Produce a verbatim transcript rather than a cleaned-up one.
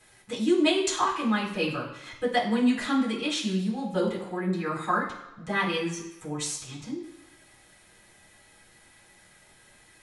That you may talk in my favor, but that when you come to the issue, you will vote according to your heart. That is for Stanton.